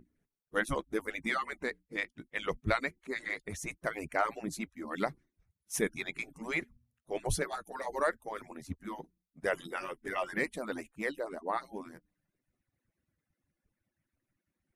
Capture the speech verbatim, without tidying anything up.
Por eso, definitivamente, eh, en los planes que existan en cada municipio, ¿verdad? Se tiene que incluir cómo se va a colaborar con el municipio de la, de la derecha, de la izquierda, de abajo. De...